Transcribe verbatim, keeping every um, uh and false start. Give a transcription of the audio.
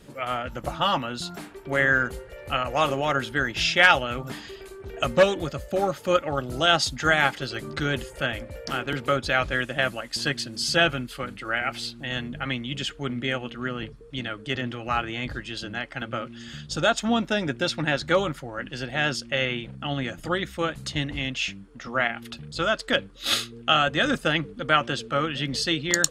uh, the Bahamas, where uh, a lot of the water is very shallow, a boat with a four foot or less draft is a good thing. Uh, there's boats out there that have like six and seven foot drafts, and I mean, you just wouldn't be able to really, you know, get into a lot of the anchorages in that kind of boat. So that's one thing that this one has going for it, is it has a only a three foot ten inch draft. So that's good. Uh, the other thing about this boat, as you can see here,